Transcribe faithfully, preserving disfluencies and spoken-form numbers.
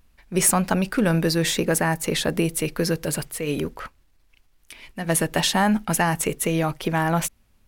Viszont ami különbözőség az á cé és a dé cé között, az a céljuk. Nevezetesen az á cé célja a kiválasztás,